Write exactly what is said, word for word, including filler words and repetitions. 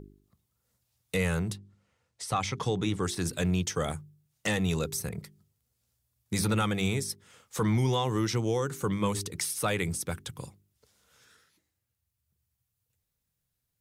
and Sasha Colby versus Anitra, any lip sync. These are the nominees for Moulin Rouge Award for Most Exciting Spectacle.